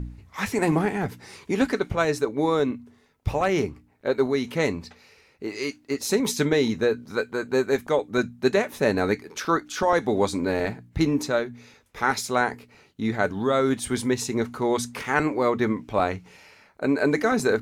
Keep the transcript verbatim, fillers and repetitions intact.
I think they might have. You look at the players that weren't playing at the weekend. It, it, it seems to me that, that, that, that they've got the, the depth there now. They, tri- Tribal wasn't there. Pinto, Paslak. You had Rhodes was missing, of course. Cantwell didn't play. And and the guys that have